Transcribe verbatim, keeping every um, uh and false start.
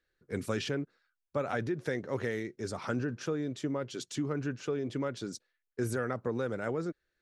inflation. But I did think, okay, is one hundred trillion too much? Is two hundred trillion too much? Is is there an upper limit? I wasn't